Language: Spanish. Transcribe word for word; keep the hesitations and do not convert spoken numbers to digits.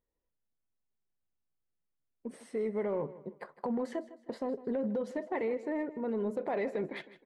Sí, pero ¿cómo se, o sea, los dos se parecen? Bueno, no se parecen,